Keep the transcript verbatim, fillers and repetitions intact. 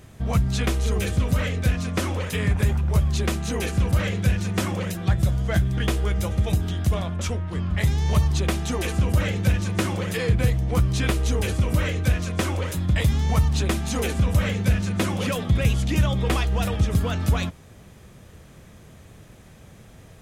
What you do, it's the way that you do it. It ain't what you do, it's the way that you do it. Like the fat beat with the funky bomb to it. Ain't what you do, it's the way that you do it. It ain't what you do, it's the way that you do it. Ain't what you do, it's the way that you do it. Yo, bass, get on the mic, why don't you run right?